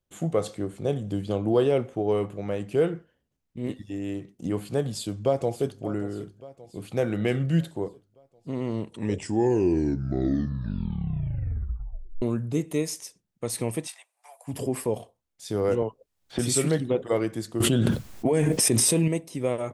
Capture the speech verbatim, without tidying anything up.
fou parce qu'au final, il devient loyal pour, euh, pour Michael. Mm. Et, et au final, ils se battent en fait pour le, au final, le même but, quoi. Mm. Mais tu vois, euh, on le déteste parce qu'en fait, il est beaucoup trop fort. C'est vrai. Genre, C'est le c'est seul celui mec qui qui va. peut arrêter Scofield. Ouais, c'est le seul mec qui va